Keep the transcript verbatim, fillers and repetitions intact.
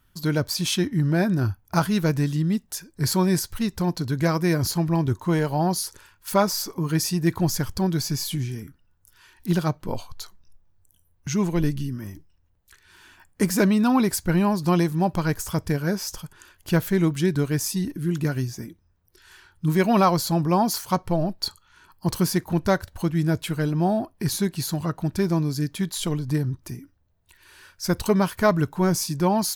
de la psyché humaine arrive à des limites et son esprit tente de garder un semblant de cohérence face aux récits déconcertants de ses sujets. Il rapporte, j'ouvre les guillemets, « Examinons l'expérience d'enlèvement par extraterrestre qui a fait l'objet de récits vulgarisés. Nous verrons la ressemblance frappante entre ces contacts produits naturellement et ceux qui sont racontés dans nos études sur le D M T. Cette remarquable coïncidence